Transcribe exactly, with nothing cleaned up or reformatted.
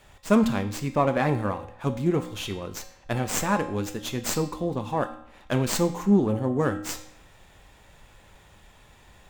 Sometimes he thought of Angharad, how beautiful she was, and how sad it was that she had so cold a heart, and was so cruel in her words.